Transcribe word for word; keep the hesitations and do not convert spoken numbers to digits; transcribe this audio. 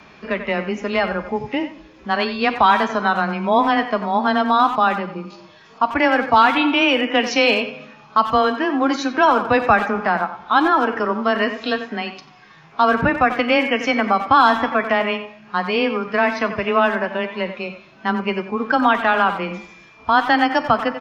கட்டு அப்படின்னு சொல்லி அவரை கூப்பிட்டு நிறைய பாட சொன்னாராம். நீ மோகனத்தை மோகனமா பாடு அப்படின்னு. அப்படி அவர் பாடிண்டே இருக்கிறச்சே அப்ப வந்து முடிச்சுட்டு அவர் போய் படுத்து விட்டாராம். ஆனா அவருக்கு ரொம்ப ரெஸ்ட்லெஸ் நைட். அவர் போய் படுத்துட்டே இருக்கிறச்சே நம்ம அப்பா ஆசைப்பட்டாரே அதே ருத்ராட்சம் பெரியவாளோட கழுத்துல இருக்கே, நமக்கு இது கொடுக்க மாட்டாளா அப்படின்னு பார்த்தானாக்க பக்கத்து